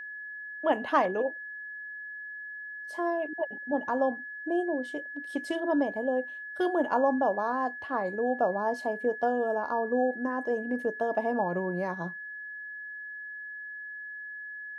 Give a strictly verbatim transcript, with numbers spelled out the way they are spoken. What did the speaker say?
เหมือนถ่ายรูป ใช่ เหมือน เหมือนอารมณ์ ไม่รู้ชื่อ คิดชื่อ mermaid ได้เลย คือเหมือนอารมณ์แบบว่าถ่ายรูปแบบว่าใช้ฟิลเตอร์ แล้วเอารูปหน้าตัวเองที่มีฟิลเตอร์ไปให้หมอดู อย่างเงี้ยเหรอคะ?